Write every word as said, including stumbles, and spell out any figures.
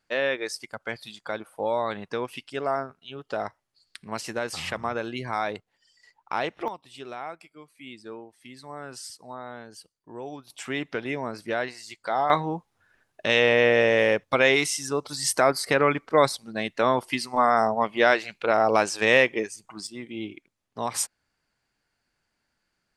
Vegas, fica perto de Califórnia. Então eu fiquei lá em Utah, numa cidade Ah, chamada Lehigh. Aí pronto, de lá o que que eu fiz? Eu fiz umas, umas road trip ali, umas viagens de carro para esses outros estados que eram ali próximos, né? Então eu fiz uma, uma viagem para Las Vegas, inclusive, nossa,